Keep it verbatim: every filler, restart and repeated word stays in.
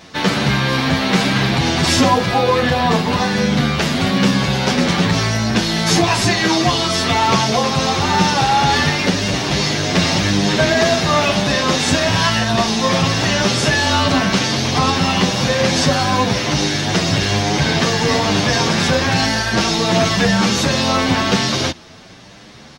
So for your blame, trust you once my wife. Everything's in, everything's in, I don't think so. Everything's in, everything's in.